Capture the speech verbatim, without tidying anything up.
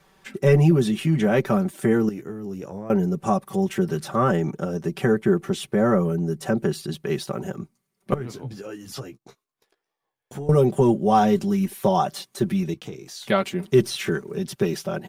And he was a huge icon fairly early on in the pop culture of the time. Uh, the character of Prospero in The Tempest is based on him. It's, it's like, quote unquote, widely thought to be the case. Got you. It's true. It's based on